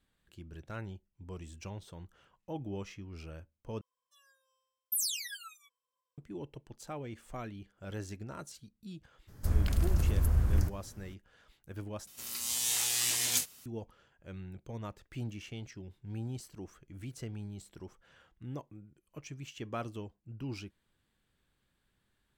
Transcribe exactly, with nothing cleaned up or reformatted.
Wielkiej Brytanii Boris Johnson ogłosił, że podbiło to po całej fali rezygnacji i w buncie we własnej, we własnej ponad pięćdziesięciu ministrów, wiceministrów. No, oczywiście bardzo duży